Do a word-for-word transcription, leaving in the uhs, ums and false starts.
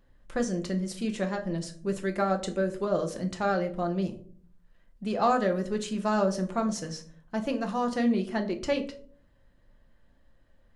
present in his future happiness with regard to both worlds entirely upon me. The ardour with which he vows and promises, I think the heart only can dictate.